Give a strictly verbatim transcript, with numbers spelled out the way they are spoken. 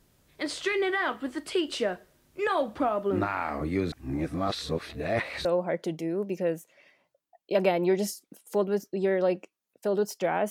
and straighten it out with the teacher. No problem. Now, you so hard to do because, again, you're just filled with, you're like filled with stress.